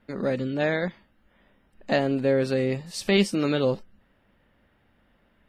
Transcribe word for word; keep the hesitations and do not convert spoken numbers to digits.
right in there, and there's a space in the middle.